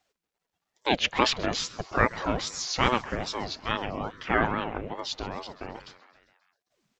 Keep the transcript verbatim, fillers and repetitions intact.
Each Christmas, the park hosts Santa Cruz's annual Carolina Ministerial event.